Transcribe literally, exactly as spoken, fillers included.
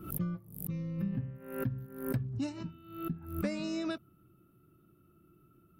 Yeah, baby.